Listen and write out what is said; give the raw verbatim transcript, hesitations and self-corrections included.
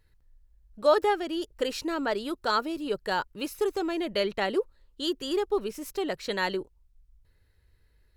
గోదావరి, కృష్ణా మరియు కావేరి యొక్క విస్తృతమైన డెల్టాలు ఈ తీరపు విశిష్ట లక్షణాలు.